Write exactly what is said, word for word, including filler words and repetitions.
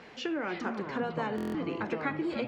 sugar on top to cut out that acidity. After cracking the egg